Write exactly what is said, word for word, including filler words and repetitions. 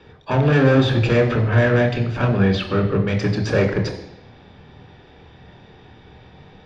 Only those who came from high-ranking families were permitted to take the test.